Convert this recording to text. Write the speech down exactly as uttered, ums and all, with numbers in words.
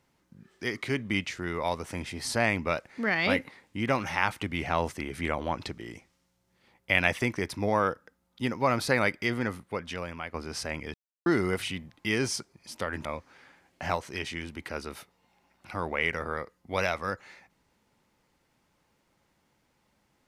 it could be true, all the things she's saying, but right. like you don't have to be healthy if you don't want to be. And I think it's more, you know, what I'm saying, like even if what Jillian Michaels is saying is true, if she is starting to know health issues because of her weight or her whatever,